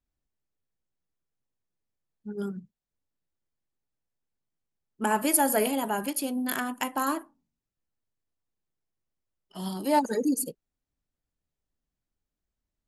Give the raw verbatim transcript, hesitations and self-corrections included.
Ừ. Bà viết ra giấy hay là bà viết trên i- iPad? Ờ, viết ra giấy thì sẽ